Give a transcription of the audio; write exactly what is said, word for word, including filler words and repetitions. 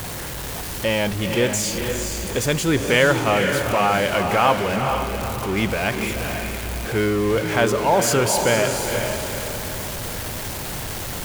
And he gets essentially bear hugged by a goblin, Gleebeck, who has also spent